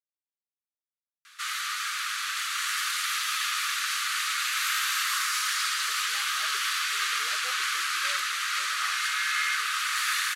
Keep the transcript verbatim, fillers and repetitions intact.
It's not on the, in the level because, you know, like, there's a lot of action.